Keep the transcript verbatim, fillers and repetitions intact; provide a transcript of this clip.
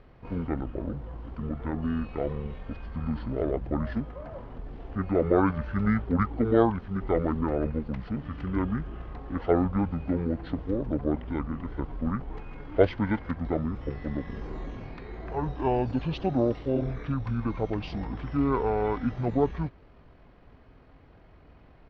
সোনকালে পাৰোঁ। ইতিমধ্যে আমি কাম প্ৰস্তুতি লৈছোঁ আৰু আগবাঢ়িছোঁ, কিন্তু আমাৰ যিখিনি পৰিক্ৰমাৰ যিখিনি কাম আমি আৰম্ভ কৰিছোঁ সেইখিনি আমি এই শাৰদীয় দুৰ্গ মহোৎসৱৰ নৱৰাত্ৰিৰ আগে আগে শেষ কৰি ফাৰ্ষ্ট পেজত সেইটোক আমি সম্পন্ন কৰোঁ। আৰু যথেষ্ট দৰ্শনাৰ্থীৰ ভিৰ দেখা পাইছোঁ, গতিকে এই নৱৰাত্ৰি